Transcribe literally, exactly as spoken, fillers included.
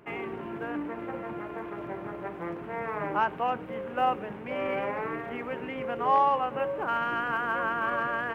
I thought she's loving me, she was leaving all of the time.